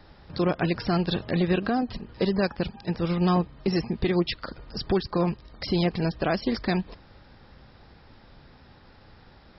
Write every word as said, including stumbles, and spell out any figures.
Александр Левергант, редактор этого журнала, известный переводчик с польского Ксения Тлина-Старосельская.